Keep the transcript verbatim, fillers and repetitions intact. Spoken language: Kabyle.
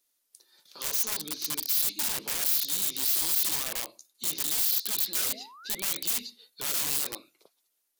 ɣef udem-nsen irebɣas d yidis-is meṛṛa, idles, tutlayt, timargit d wayen-nniḍen.